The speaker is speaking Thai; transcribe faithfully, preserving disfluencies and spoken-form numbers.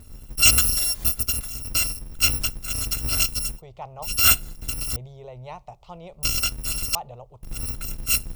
คุยกันเนาะดีอะไรเงี้ยแต่เท่านี้ว่าเดี๋ยวเราอุด